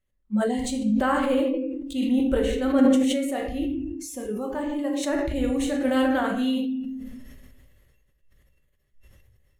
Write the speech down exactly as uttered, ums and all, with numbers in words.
मला चिंता आहे की मी प्रश्नमंजुषेसाठी सर्व काही लक्षात ठेवू शकणार नाही.